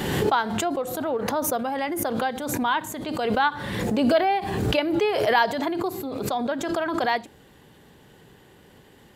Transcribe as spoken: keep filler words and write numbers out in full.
पांच वर्ष ऊर्ध्व समय है सरकार जो स्मार्ट सिटी करने दिगरे केमती राजधानी को सौंदर्यकरण करा